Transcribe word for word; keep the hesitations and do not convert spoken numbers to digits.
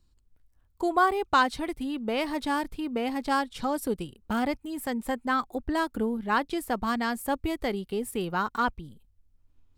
કુમારે પાછળથી બે હજારથી બે હજાર છ સુધી ભારતની સંસદના ઉપલા ગૃહ રાજ્ય સભાના સભ્ય તરીકે સેવા આપી.